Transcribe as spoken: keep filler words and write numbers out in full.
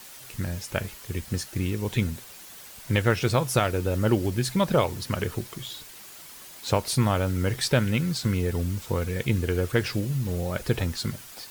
med sterkt rytmisk driv og tyngde. Men i første sats er det det melodiske materialet som er i fokus. Satsen har en mørk stemning som gir rom for indre refleksjon og ettertenksomhet.